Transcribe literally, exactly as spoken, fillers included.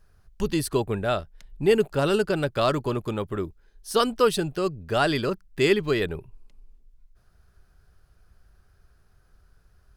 అప్పు తీసుకోకుండా నేను కలలు కన్న కారు కొనుక్కున్నప్పుడు సంతోషంతో గాలిలో తేలిపోయాను.